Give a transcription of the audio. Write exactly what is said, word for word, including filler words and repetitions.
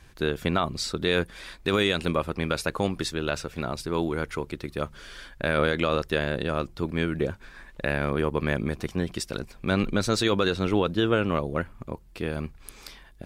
finans. Och det, det var ju egentligen bara för att min bästa kompis ville läsa finans. Det var oerhört tråkigt tyckte jag. Eh, och jag är glad att jag, jag tog mig ur det eh, och jobbade med, med teknik istället. Men, men sen så jobbade jag som rådgivare några år och eh,